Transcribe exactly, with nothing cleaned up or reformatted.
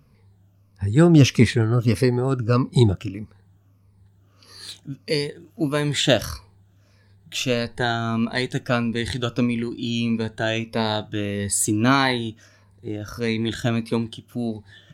היום יש כישלונות יפה מאוד גם עם הכלים. ובהמשך, כשאתה היית כאן ביחידות המילואים ואתה היית בסיני אחרי מלחמת יום כיפור,